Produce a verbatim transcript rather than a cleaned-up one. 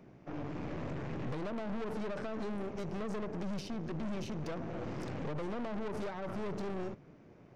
بينما هو في رخاء إذ نزلت به شدة, به شدة وبينما هو في عافية